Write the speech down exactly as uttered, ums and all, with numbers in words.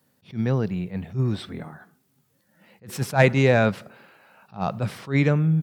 humility in whose we are. It's this idea of uh, the freedom